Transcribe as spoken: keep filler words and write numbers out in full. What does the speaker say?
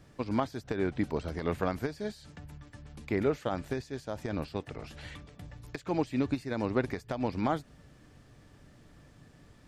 más estereotipos hacia los franceses que los franceses hacia nosotros. Es como si no quisiéramos ver que estamos más